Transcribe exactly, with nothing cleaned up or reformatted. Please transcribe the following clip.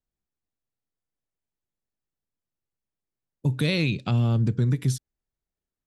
Ok, ah, depende que